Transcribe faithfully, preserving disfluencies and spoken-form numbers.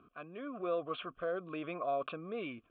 A new will was prepared, leaving all to me.